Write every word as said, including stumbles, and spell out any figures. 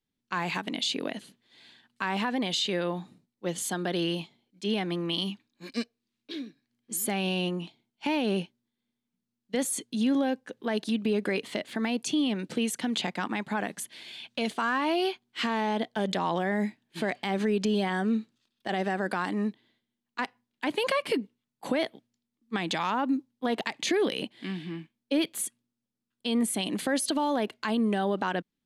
I have an issue with. I have an issue with somebody DMing me saying, hey, this, you look like you'd be a great fit for my team. Please come check out my products. If I had a dollar for every D M that I've ever gotten, I, I think I could quit my job. Like, I, truly, mm-hmm. It's insane. First of all, like, I know about a